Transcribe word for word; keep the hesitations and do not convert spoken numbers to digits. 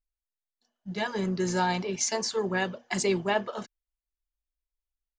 Delin designed a sensor web as a web of